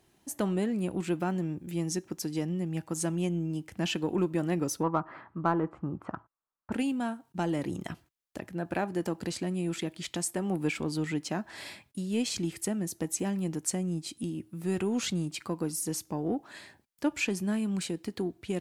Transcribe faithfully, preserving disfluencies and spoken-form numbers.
Często mylnie używanym w języku codziennym jako zamiennik naszego ulubionego słowa baletnica. Prima ballerina. Tak naprawdę to określenie już jakiś czas temu wyszło z użycia i jeśli chcemy specjalnie docenić i wyróżnić kogoś z zespołu, to przyznaje mu się tytuł